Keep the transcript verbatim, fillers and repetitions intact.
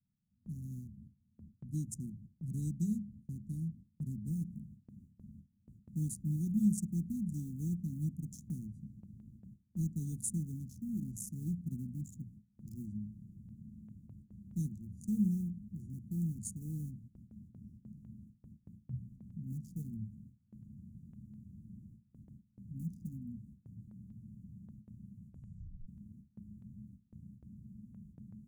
дети гряды – это ребята. То есть ни в одной энциклопедии вы это не прочитаете. Это я все выношу из своих предыдущих жизней. Также всем нам знакомое слово мошенник. Мошенник.